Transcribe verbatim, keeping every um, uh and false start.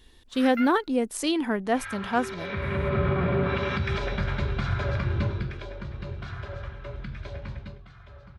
She had not yet seen her destined husband.